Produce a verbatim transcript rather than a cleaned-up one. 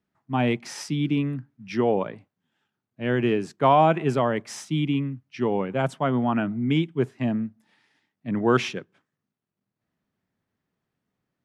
my exceeding joy. There it is. God is our exceeding joy. That's why we want to meet with him and worship.